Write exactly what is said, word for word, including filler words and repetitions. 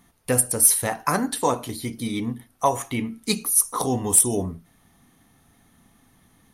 dass das verantwortliche Gen auf dem X-Chromosom